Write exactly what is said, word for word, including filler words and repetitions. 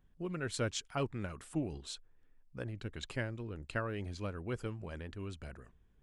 Women are such out-and-out fools. Then he took his candle and, carrying his letter with him, went into his bedroom.